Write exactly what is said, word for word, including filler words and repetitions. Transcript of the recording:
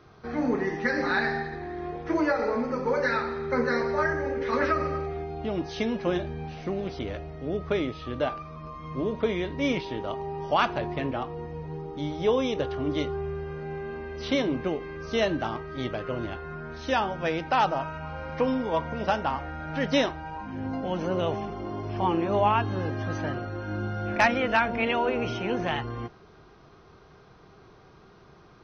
助力天才，祝愿我们的国家更加繁荣昌盛。用青春书写无愧于时代、无愧于历史的华彩篇章，以优异的成绩庆祝建党一百周年，向伟大的中国共产党致敬。我是个放牛娃子出身，感谢党给了我一个新生。